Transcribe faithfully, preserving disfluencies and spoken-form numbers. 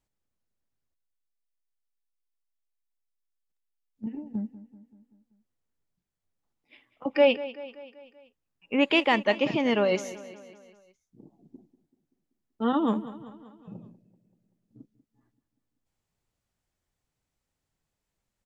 Mm. Ok, ¿y de qué canta? ¿Qué género es? Ah.